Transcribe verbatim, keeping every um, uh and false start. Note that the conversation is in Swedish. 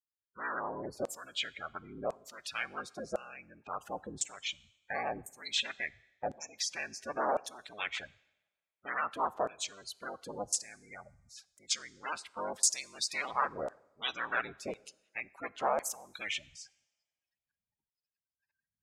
Marlowe's a furniture company known for timeless design and thoughtful construction, and free shipping, and that extends to the outdoor collection. Their outdoor furniture is built to withstand the elements, featuring rust-proof stainless steel hardware, weather-ready teak, and quick-dry foam cushions.